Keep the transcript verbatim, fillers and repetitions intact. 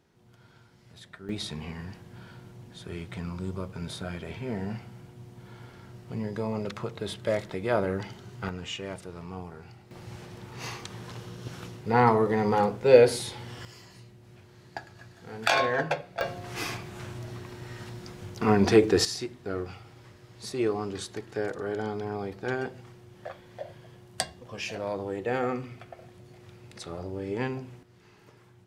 this grease in here so you can lube up inside of here when you're going to put this back together on the shaft of the motor. Now we're going to mount this on here. I'm going to take the, se the seal and just stick that right on there like that. Push it all the way down. It's all the way in.